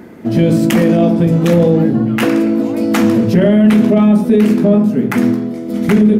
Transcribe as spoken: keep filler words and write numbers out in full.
Just get up and go. A journey across this country, through the